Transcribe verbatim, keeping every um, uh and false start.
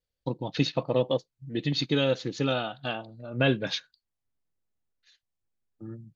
ما فيش فقرات اصلا، بتمشي كده سلسله آه، ملبس. مم.